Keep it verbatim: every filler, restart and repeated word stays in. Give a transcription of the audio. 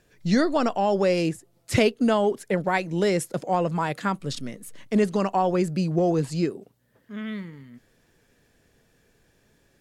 you're going to always take notes and write lists of all of my accomplishments. And it's going to always be, woe is you. Mm.